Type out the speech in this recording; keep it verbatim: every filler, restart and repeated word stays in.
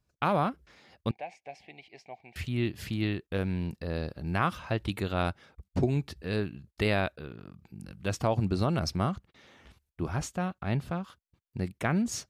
Aber, und das, das finde ich, ist noch ein viel, viel ähm, äh, nachhaltigerer Punkt, äh, der äh, das Tauchen besonders macht. Du hast da einfach eine ganz